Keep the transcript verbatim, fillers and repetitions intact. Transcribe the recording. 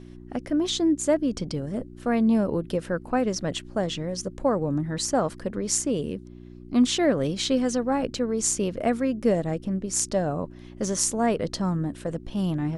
I commissioned Zebi to do it, for I knew it would give her quite as much pleasure as the poor woman herself could receive, and surely she has a right to receive every good I can bestow as a slight atonement for the pain I have